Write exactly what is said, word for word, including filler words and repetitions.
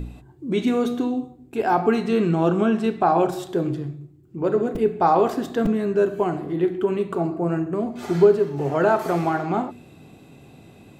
बीजी वस्तु कि आपणी जे नॉर्मल जे पावर सिस्टम है बराबर, ए पावर सिस्टम अंदर पण इलेक्ट्रॉनिक कॉम्पोनन्टनो खूब ज बहोळा प्रमाण में